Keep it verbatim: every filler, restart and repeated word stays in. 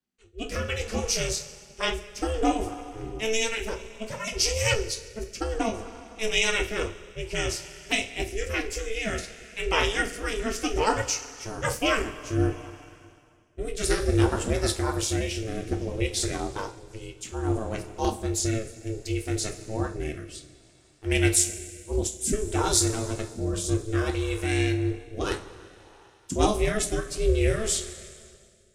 Look how many coaches have turned over in the N F L. Look how many G Ms have turned over in the N F L. Because, hey, if you've had two years and by year three you're still garbage, sure. You're fired. Sure. We just have the numbers. We had this conversation a couple of weeks ago about the turnover with offensive and defensive coordinators. I mean, it's almost two dozen over the course of not even, what, twelve years, thirteen years?